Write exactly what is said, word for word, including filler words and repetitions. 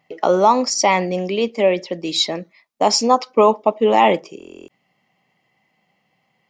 a long-standing literary tradition does not prove popularity.